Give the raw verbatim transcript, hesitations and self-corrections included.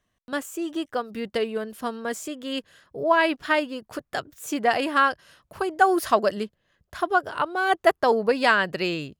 ꯃꯁꯤꯒꯤ ꯀꯝꯄ꯭ꯌꯨꯇꯔ ꯌꯣꯟꯐꯝ ꯑꯁꯤꯒꯤ ꯋꯥꯏ ꯐꯥꯏꯒꯤ ꯈꯨꯇꯞꯁꯤꯗ ꯑꯩꯍꯥꯛ ꯈꯣꯏꯗꯧ ꯁꯥꯎꯒꯠꯂꯤ꯫ ꯊꯕꯛ ꯑꯃꯇ ꯇꯧꯕ ꯌꯥꯗ꯭ꯔꯦ꯫